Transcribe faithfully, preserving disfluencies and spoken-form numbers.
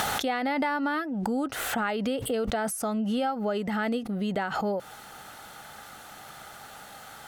क्यानाडामा, good Friday एउटा सङ्घीय वैधानिक बिदा हो।